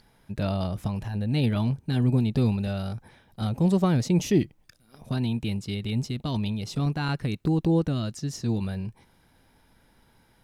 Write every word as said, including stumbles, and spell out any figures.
的访谈的内容。那如果你对我们的呃工作坊有兴趣，欢迎点击连结报名，也希望大家可以多多的支持我们。